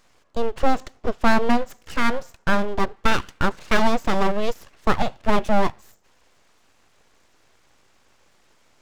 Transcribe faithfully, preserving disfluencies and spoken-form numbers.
Improved performance comes on the back of higher salaries for its graduates.